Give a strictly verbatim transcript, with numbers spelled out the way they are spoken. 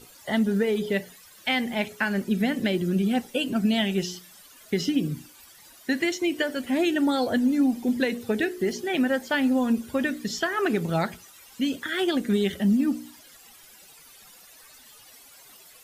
en bewegen en echt aan een event meedoen, die heb ik nog nergens gezien. Het is niet dat het helemaal een nieuw compleet product is. Nee, maar dat zijn gewoon producten samengebracht die eigenlijk weer een nieuw